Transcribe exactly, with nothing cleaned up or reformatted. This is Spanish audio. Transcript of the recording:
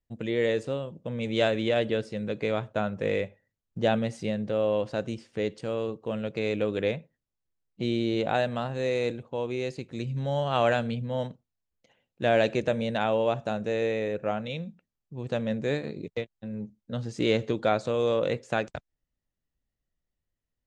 cumplir eso con mi día a día, yo siento que bastante ya me siento satisfecho con lo que logré. Y además del hobby de ciclismo, ahora mismo la verdad que también hago bastante de running, justamente. En- no sé si es tu caso exacto.